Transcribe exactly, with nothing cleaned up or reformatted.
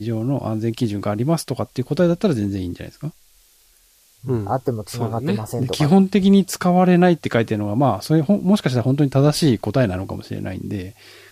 以上の安全基準がありますとかっていう答えだったら全然いいんじゃないですか。うん。あっても繋がってませんとか、ね。基本的に使われないって書いてるのが、まあ、それもしかしたら本当に正しい答えなのかもしれないんで、